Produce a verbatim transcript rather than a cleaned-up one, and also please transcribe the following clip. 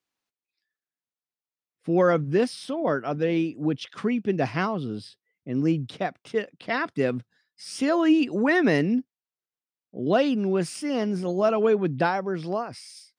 For of this sort are they which creep into houses and lead capti- captive silly women laden with sins, led away with divers lusts,